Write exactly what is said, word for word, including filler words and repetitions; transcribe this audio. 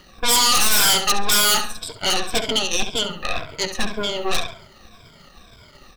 Well, uh, the last uh, Tiffany eighteen book, it took me, what,